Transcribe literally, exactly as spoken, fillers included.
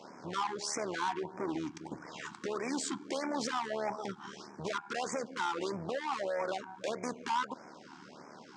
no cenário político. Por isso, temos a honra de apresentá-lo em boa hora, editado